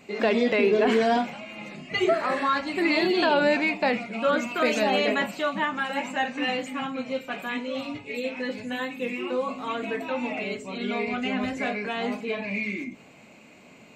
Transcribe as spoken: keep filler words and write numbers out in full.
कटेगा दोस्तों, ये बच्चों का हमारा सरप्राइज था। मुझे पता नहीं, ये कृष्णा, किट्टू और बिट्टू, मुकेश, इन लोगों ने हमें सरप्राइज दिया।